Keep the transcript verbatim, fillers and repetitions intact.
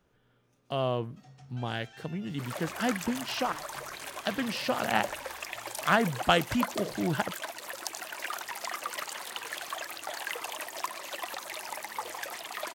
of my community, because I've been shot. I've been shot at I by people who have